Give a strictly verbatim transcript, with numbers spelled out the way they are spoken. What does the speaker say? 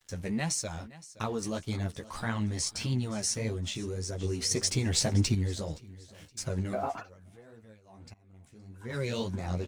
So Vanessa, I was lucky enough to crown Miss Teen U S A when she was, I believe, sixteen or seventeen years old. So I've known her for a very, very long time, and I'm feeling very old now that